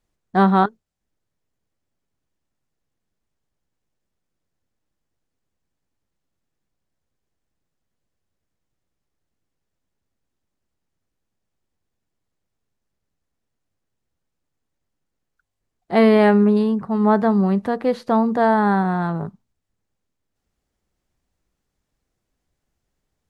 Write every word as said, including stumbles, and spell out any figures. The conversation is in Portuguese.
Aham. É, me incomoda muito a questão da